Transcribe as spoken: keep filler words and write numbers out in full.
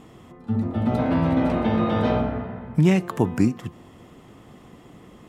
Μια εκπομπή του